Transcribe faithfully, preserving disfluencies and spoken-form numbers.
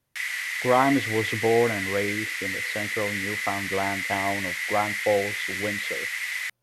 Grimes was born and raised in the central Newfoundland town of Grand Falls, Windsor.